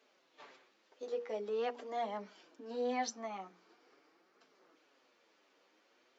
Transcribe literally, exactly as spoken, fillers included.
великолепная, нежная.